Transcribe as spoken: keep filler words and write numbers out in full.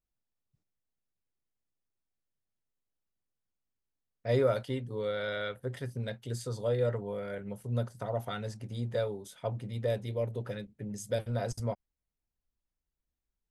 ايوه اكيد، وفكره انك لسه صغير والمفروض انك تتعرف على ناس جديده وصحاب جديده، دي برضو كانت بالنسبه لنا ازمه.